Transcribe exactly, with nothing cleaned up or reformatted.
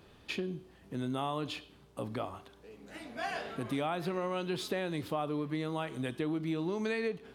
in the knowledge of God. Amen. That the eyes of our understanding, Father, would be enlightened, that there would be illuminated